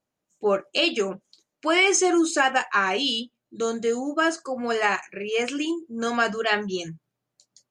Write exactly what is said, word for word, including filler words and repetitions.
Por ello, puede ser usada ahí donde uvas como la Riesling no maduran bien.